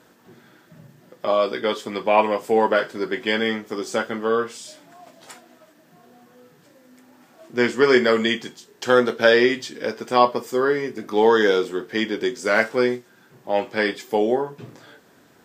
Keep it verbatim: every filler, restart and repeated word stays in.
uh, that goes from the bottom of four back to the beginning for the second verse. There's really no need to turn the page at the top of three. The Gloria is repeated exactly on page four.